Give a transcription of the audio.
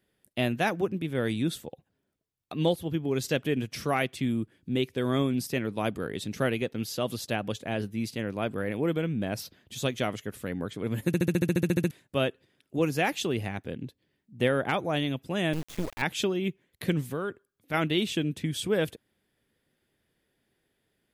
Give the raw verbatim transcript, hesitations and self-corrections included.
And that wouldn't be very useful. Multiple people would have stepped in to try to make their own standard libraries and try to get themselves established as the standard library. And it would have been a mess, just like JavaScript frameworks. It would have been but what has actually happened, they're outlining a plan to actually convert Foundation to Swift.